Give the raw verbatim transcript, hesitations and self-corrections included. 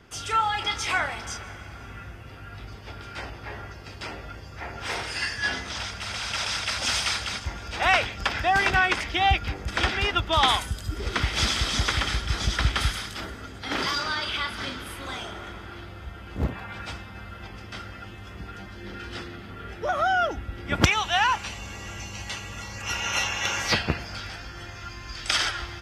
Destroyed a turret. Hey, very nice kick. Give me the ball. An ally has been slain. Woohoo! You feel that?